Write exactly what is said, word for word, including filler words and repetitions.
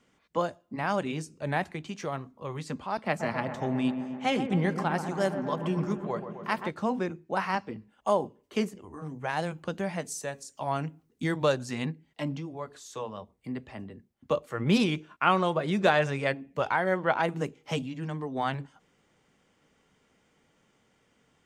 But nowadays, a ninth grade teacher on a recent podcast I had told me, hey, in your class, you guys love doing group work. After COVID, what happened? Oh, kids would rather put their headsets on, earbuds in, and do work solo, independent. But for me, I don't know about you guys again, but I remember I'd be like, hey, you do number one.